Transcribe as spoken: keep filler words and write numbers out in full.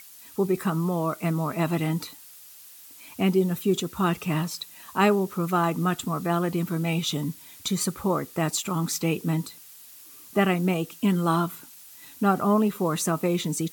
will become more and more evident. And in a future podcast, I will provide much more valid information to support that strong statement that I make in love, not only for salvation's